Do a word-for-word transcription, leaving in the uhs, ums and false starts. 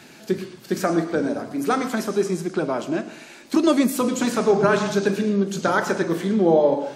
w tych, w tych samych plenerach. Więc dla mnie, proszę Państwa, to jest niezwykle ważne. Trudno więc sobie, proszę Państwa, wyobrazić, że ten film, czy ta akcja tego filmu o